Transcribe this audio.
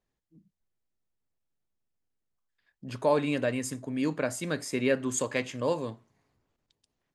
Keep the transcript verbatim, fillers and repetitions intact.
De qual linha? Da linha cinco mil pra cima, que seria do soquete novo?